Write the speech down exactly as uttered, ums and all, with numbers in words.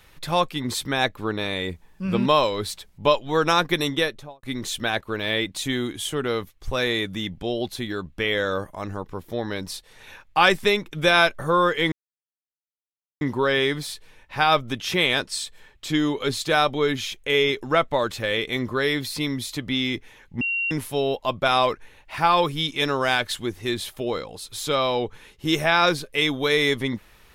Talking Smack Renee mm-hmm. the most, but we're not going to get Talking Smack Renee to sort of play the bull to your bear on her performance. I think that her and Graves have the chance to establish a repartee, and Graves seems to be mindful about how he interacts with his foils. So he has a way of